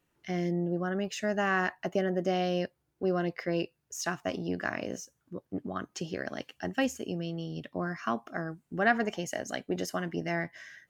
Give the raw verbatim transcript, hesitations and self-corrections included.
And we want to make sure that at the end of the day, we want to create stuff that you guys w- want to hear, like advice that you may need or help or whatever the case is. Like we just want to be there